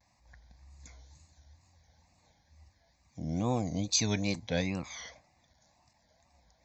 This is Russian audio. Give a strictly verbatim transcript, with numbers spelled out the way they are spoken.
Ну, ничего не даешь.